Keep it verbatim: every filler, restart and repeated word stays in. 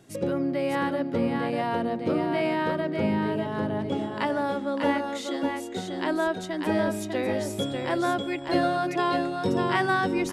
Boom de yada, boom de yada, boom de yada, boom de yada. I love elections. I love transistors. I love red pillow talk. I love your